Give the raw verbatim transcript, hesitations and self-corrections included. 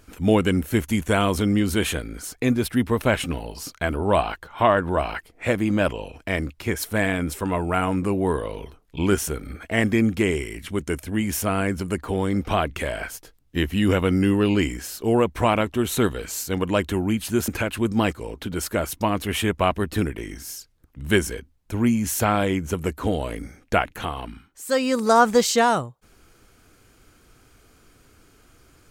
More than fifty thousand musicians, industry professionals, and rock, hard rock, heavy metal, and KISS fans from around the world. Listen and engage with the Three Sides of the Coin podcast. If you have a new release or a product or service and would like to reach this in touch with Michael to discuss sponsorship opportunities, visit three sides of the coin dot com. So you love the show?